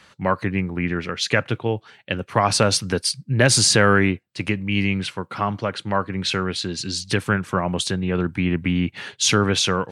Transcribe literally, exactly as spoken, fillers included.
marketing leaders are skeptical, and the process that's necessary to get meetings for complex marketing services is different for almost any other B two B service or,